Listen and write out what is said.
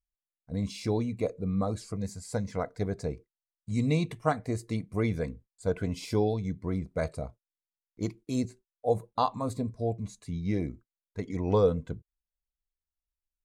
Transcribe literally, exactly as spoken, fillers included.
and ensure you get the most from this essential activity. You need to practice deep breathing, so to ensure you breathe better. It is of utmost importance to you that you learn to